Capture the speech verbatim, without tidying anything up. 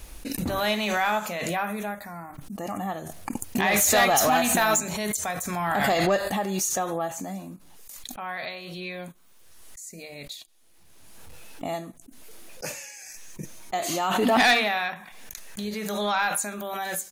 Delaney Rock at yahoo dot com. They don't know how to. I expect twenty thousand hits by tomorrow. Okay, what? How do you spell the last name? R A U C H. And at yahoo dot com? Oh, yeah. You do the little at symbol, and then it's